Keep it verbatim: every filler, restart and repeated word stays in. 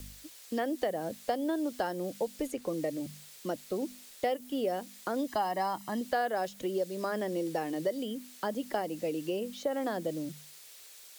ನಂತರ ತನ್ನನ್ನು ತಾನು ಒಪ್ಪಿಸಿಕೊಂಡನು ಮತ್ತು ಟರ್ಕಿಯ ಅಂಕಾರಾ ಅಂತಾರಾಷ್ಟ್ರೀಯ ವಿಮಾನ ನಿಲ್ದಾಣದಲ್ಲಿ ಅಧಿಕಾರಿಗಳಿಗೆ ಶರಣಾದನು.